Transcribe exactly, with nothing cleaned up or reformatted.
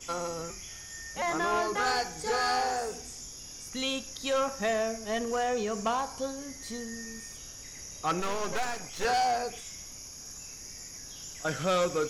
Uh, and all that jazz. Slick your hair and wear your bottle juice. I know that jazz. I heard that